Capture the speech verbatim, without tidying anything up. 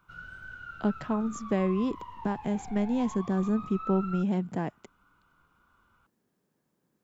Accounts varied, but as many as a dozen people may have died.